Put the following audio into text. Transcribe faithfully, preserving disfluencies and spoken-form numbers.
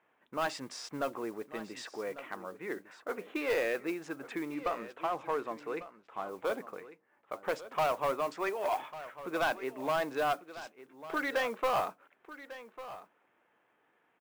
nice and snugly within the square camera view. Over here, these are the two new buttons, tile horizontally, tile vertically. If I press tile horizontally, oh, look at that, it lines out pretty dang far. Pretty dang far.